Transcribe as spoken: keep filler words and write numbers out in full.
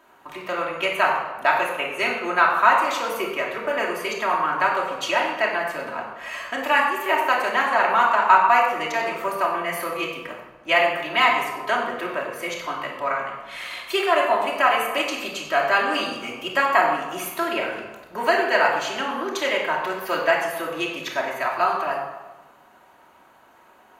Titelor înghețate. Dacă, spre exemplu, în Abhazia și Osetia trupele rusești au un mandat oficial internațional, în Transnistria staționează armata a paisprezecea din fosta Uniune Sovietică, iar în Crimea discutăm de trupe rusești contemporane. Fiecare conflict are specificitatea lui, identitatea lui, istoria lui. Guvernul de la Chișinău nu cere ca toți soldații sovietici care se aflau în